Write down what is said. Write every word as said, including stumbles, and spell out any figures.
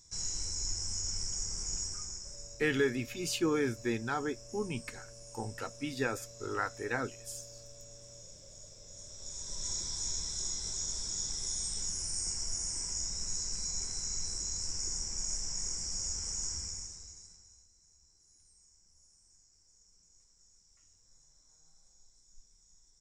El edificio es de nave única, con capillas laterales.